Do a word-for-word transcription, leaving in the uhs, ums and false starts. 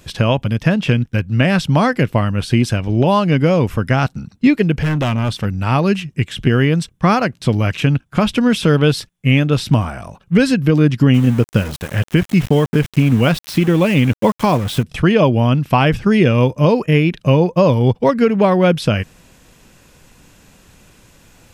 help and attention that mass market pharmacies have long ago forgotten. You can depend on us for knowledge, experience, product selection, customer service, and a smile. Visit Village Green in Bethesda at fifty-four fifteen West Cedar Lane or call us at three oh one, five three oh, oh eight hundred or go to our website